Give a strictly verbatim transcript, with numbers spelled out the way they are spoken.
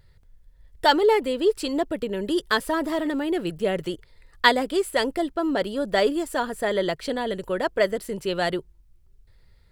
కమలాదేవి చిన్నప్పటి నుండి అసాధారణమైన విద్యార్థి, అలాగే సంకల్పం మరియు ధైర్యసాహసాల లక్షణాలను కూడా ప్రదర్శించేవారు.